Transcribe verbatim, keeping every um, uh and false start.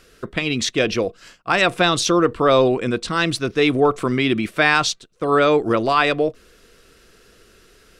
painting schedule. I have found CertaPro in the times that they've worked for me to be fast, thorough, reliable.